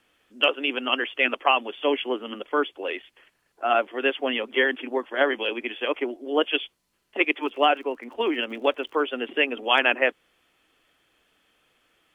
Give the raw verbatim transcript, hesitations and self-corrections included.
doesn't even understand the problem with socialism in the first place. Uh, for this one, you know, guaranteed work for everybody, we could just say, okay, well, let's just take it to its logical conclusion. I mean, what this person is saying is why not have